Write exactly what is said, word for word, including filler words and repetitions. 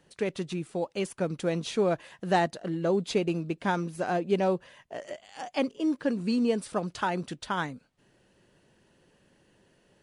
strategy for Eskom to ensure that load shedding becomes, uh, you know, uh, an inconvenience from time to time?